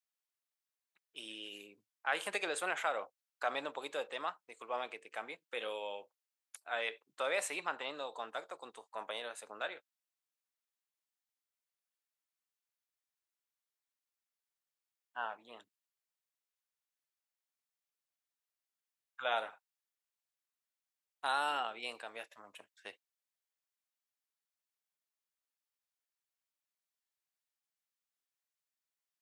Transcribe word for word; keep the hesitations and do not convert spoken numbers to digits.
Y hay gente que le suena raro. Cambiando un poquito de tema, discúlpame que te cambie, pero eh, ¿todavía seguís manteniendo contacto con tus compañeros de secundario? Ah, bien, claro. Ah, bien, cambiaste mucho, sí.